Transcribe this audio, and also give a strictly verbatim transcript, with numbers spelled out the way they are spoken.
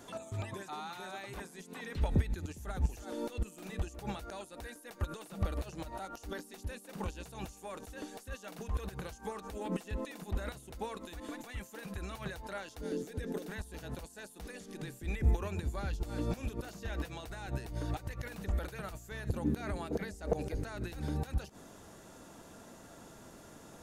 Ai, resistir é palpite dos fracos. Todos unidos por uma causa, tem sempre doce a perder os matacos. Persistência e projeção dos fortes. Seja bútil de transporte, o objetivo dará suporte. Vai em frente e não olha atrás. Vida é progresso e retrocesso, tens que definir por onde vais. O mundo tá cheio de maldade. Até crentes perderam a fé, trocaram a crença com quietade. Tantas